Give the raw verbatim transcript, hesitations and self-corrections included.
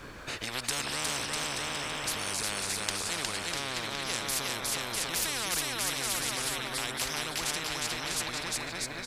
He was done wrong. Anyway, yeah, so, so, so, you see all the ingredients. I kind of wish they